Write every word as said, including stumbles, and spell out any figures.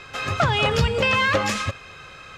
ਓਏ ਮੁੰਡਿਆ